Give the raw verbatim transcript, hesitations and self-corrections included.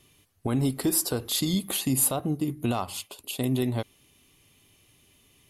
When he kissed her cheek she suddenly blushed, changing her